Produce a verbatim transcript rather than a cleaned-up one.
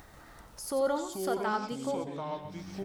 सोह्रौं शताब्दीको